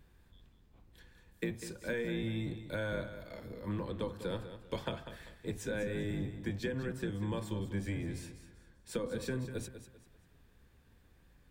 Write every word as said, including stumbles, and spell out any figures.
It's a, uh, I'm not a doctor, but it's a degenerative muscle disease. So essentially,